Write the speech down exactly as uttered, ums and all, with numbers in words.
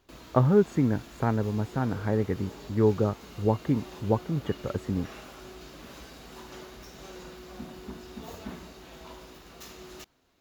ꯑꯍꯜꯁꯤꯡꯅ ꯁꯥꯟꯅꯕ ꯃꯁꯥꯟꯅ ꯍꯥꯏꯔꯒꯗꯤ ꯌꯣꯒꯥ, ꯋꯥꯀꯤꯡ ꯋꯥꯀꯤꯡ ꯆꯠꯄ ꯑꯁꯤꯅꯤ꯫